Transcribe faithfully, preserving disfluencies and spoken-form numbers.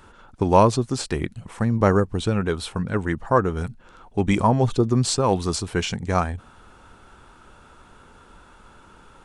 The laws of the state, framed by representatives from every part of it, will be almost of themselves a sufficient guide.